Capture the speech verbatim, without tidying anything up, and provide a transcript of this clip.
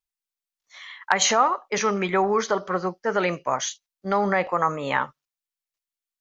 Això és un millor ús del producte de l'impost, no una economia.